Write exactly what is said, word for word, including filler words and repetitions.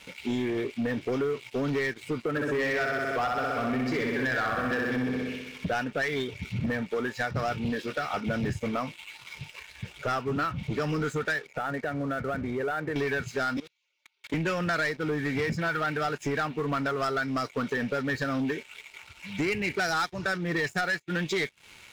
ఈ మేము pole phone చేస్తూనే సిఐ గారు స్పాట్లో స్పందించి వెంటనే రావడం జరిగింది. దానిపై మేము పోలీస్ శాఖ వారిని చూట అభినందిస్తున్నాం. కావున ఇక ముందు చూట స్థానికంగా ఉన్నటువంటి ఎలాంటి లీడర్స్ కానీ కింద ఉన్న రైతులు ఇది చేసినటువంటి వాళ్ళు శ్రీరాంపూర్ మండల్ వాళ్ళని మాకు కొంచెం ఇన్ఫర్మేషన్ ఉంది. దీన్ని ఇట్లా కాకుండా మీరు ఎస్ఆర్ఎస్ నుంచి